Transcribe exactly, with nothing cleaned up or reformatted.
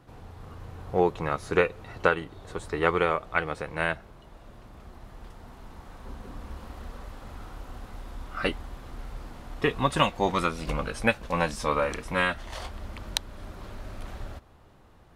大きなすれ、へたり、そして破れはありませんね。はい。で、もちろん後部座席もですね、同じ素材ですね。